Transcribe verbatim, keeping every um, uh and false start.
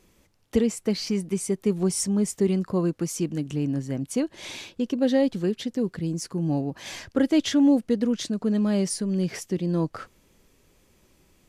триста шістдесят восьми сторінковий посібник для іноземців, які бажають вивчити українську мову. Про те, чому в підручнику немає сумних сторінок